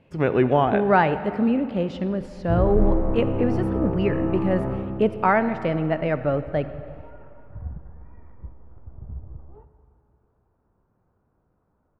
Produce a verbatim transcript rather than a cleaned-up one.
Ultimately what? Right. The communication was so, it, it was just like weird because it's our understanding that they are both like